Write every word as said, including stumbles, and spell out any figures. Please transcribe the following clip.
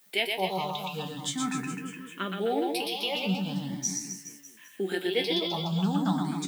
Therefore heart-hearing children are born to hear independence, who have little or no knowledge